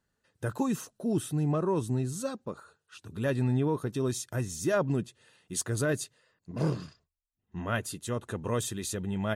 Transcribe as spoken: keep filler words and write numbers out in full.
Такой вкусный морозный запах, что, глядя на него, хотелось озябнуть и сказать «бррр». Мать и тетка бросились обнимать